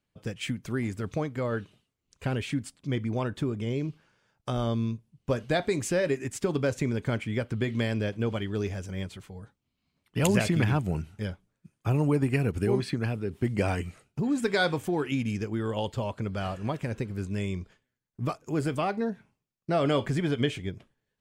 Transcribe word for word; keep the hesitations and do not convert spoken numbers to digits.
that shoot threes. Their point guard kind of shoots maybe one or two a game. Um, but that being said, it, it's still the best team in the country. You got the big man that nobody really has an answer for. They always Zach seem Edey. to have one. Yeah. I don't know where they get it, but they well, always seem to have that big guy. Who was the guy before Edey that we were all talking about? And why can't I think of his name? Was it Wagner? No, no, because he was at Michigan.